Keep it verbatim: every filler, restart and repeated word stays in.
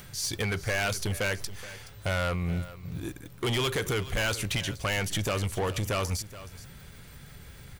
in the past. In fact, um, when you look at the past strategic plans, two thousand four, two thousand